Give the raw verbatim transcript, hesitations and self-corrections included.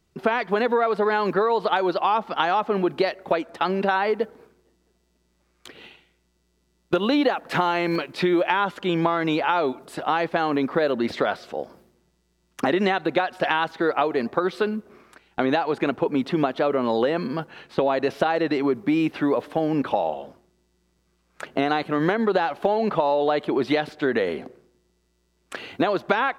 In fact, whenever I was around girls, I was often, I often would get quite tongue-tied. The lead-up time to asking Marnie out, I found incredibly stressful. I didn't have the guts to ask her out in person. I mean, that was going to put me too much out on a limb, so I decided it would be through a phone call. And I can remember that phone call like it was yesterday. And that was back